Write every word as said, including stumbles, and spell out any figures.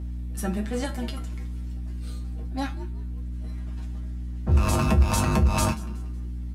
Ça me fait plaisir, t'inquiète. Viens.